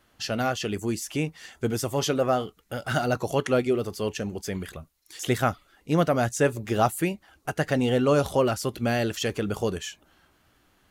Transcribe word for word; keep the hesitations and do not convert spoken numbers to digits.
שנה של ליווי עסקי, ובסופו של דבר הלקוחות לא יגיעו לתוצאות שהם רוצים בכלל. סליחה, אם אתה מעצב גרפי, אתה כנראה לא יכול לעשות מאה אלף שקל בחודש.